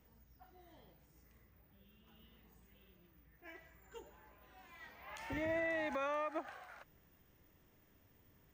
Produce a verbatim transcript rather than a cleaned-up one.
Yay, Bob!